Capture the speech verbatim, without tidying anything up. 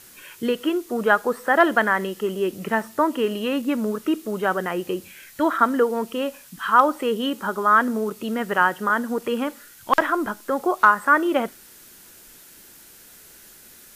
लेकिन पूजा को सरल बनाने के लिए गृहस्थों के लिए ये मूर्ति पूजा बनाई गई। तो हम लोगों के भाव से ही भगवान मूर्ति में विराजमान होते हैं और हम भक्तों को आसानी रहती